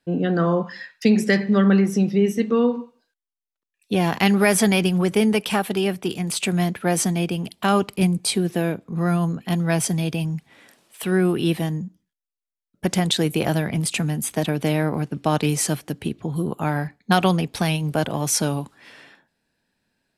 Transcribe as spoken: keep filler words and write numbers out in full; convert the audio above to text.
you know, things that normally is invisible. Yeah, and resonating within the cavity of the instrument, resonating out into the room, and resonating through even potentially the other instruments that are there, or the bodies of the people who are not only playing, but also